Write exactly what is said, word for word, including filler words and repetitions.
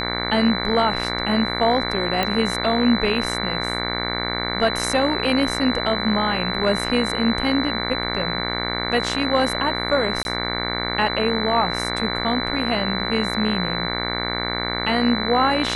and blushed and faltered at his own baseness. But so innocent of mind was his intended victim that she was at first at a loss to comprehend his meaning, and why